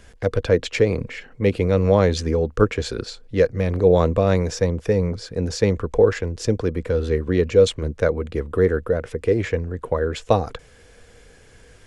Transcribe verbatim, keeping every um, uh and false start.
Appetites change, making unwise the old purchases, yet men go on buying the same things in the same proportion simply because a readjustment that would give greater gratification requires thought.